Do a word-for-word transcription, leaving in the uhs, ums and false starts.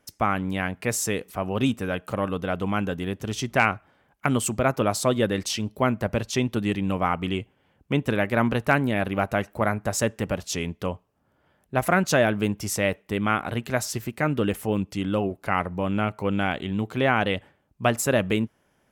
Spagna, anch'esse favorite dal crollo della domanda di elettricità, hanno superato la soglia del cinquanta per cento di rinnovabili, mentre la Gran Bretagna è arrivata al quarantasette per cento. La Francia è al ventisette per cento, ma riclassificando le fonti low carbon con il nucleare balzerebbe in